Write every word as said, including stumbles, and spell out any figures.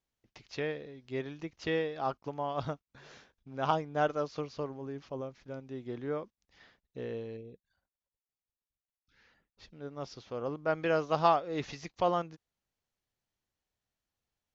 Gittikçe gerildikçe aklıma ne hangi nereden soru sormalıyım falan filan diye geliyor. Ee, Şimdi nasıl soralım? Ben biraz daha e, fizik falan